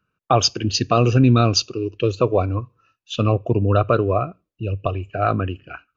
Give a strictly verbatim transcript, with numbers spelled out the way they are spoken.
Els principals animals productors de guano són el cormorà peruà i el pelicà americà.